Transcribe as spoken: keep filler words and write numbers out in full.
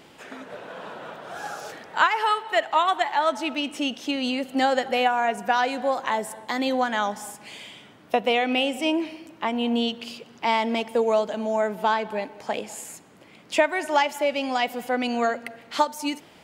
I hope that all the L G B T Q youth know that they are as valuable as anyone else, that they are amazing and unique and make the world a more vibrant place. Trevor's life-saving, life-affirming work helps youth